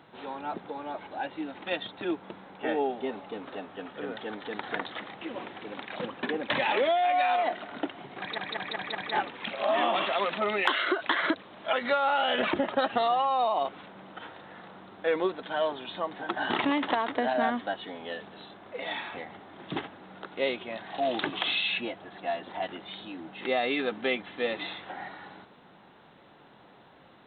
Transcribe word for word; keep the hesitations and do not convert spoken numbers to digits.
Going up, going up. I see the fish too. Okay, oh. Get him, get him, get him, get him, get him, get him, get him, get him, get him, get him, get him. Got him. I got him. I got him, I got him, I got him. Oh, I'm gonna put him in. Oh God. Oh. Hey, move the pedals or something. Can I stop this that, now? That's the best you're gonna get it. Just yeah. Here. Yeah, you can. Holy shit, this guy's head is huge. Yeah, he's a big fish.